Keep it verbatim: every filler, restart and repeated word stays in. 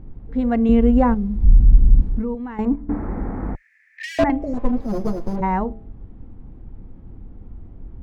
พิมพ์วันนี้หรือยังรู้ไหมมันจะคงเฉยใหญ่ไปแล้ว